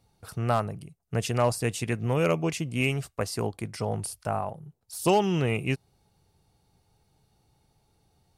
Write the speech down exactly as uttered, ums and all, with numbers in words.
на ноги. Начинался очередной рабочий день в поселке Джонстаун. Сонные и